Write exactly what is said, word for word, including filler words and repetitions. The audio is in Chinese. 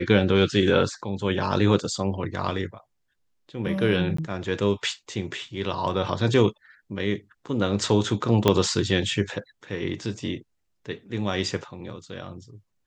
每个人都有自己的工作压力或者生活压力吧，就每个人嗯。感觉都疲挺疲劳的，好像就没不能抽出更多的时间去陪陪自己的另外一些朋友这样子。